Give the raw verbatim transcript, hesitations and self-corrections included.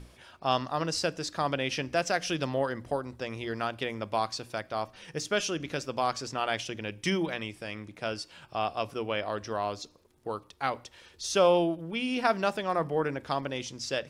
Um, I'm going to set this combination. That's actually the more important thing here, not getting the box effect off, especially because the box is not actually going to do anything because uh, of the way our draws worked out. So we have nothing on our board in a combination set